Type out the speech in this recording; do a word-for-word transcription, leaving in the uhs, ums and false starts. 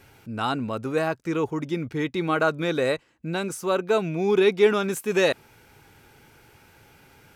ನಾನ್ ಮದ್ವೆ ಆಗ್ತಿರೋ ಹುಡ್ಗಿನ್ ಭೇಟಿ ಮಾಡಾದ್ಮೇಲೆ ನಂಗ್ ಸ್ವರ್ಗ ಮೂರೇ ಗೇಣು ಅನ್ಸ್ತಿದೆ.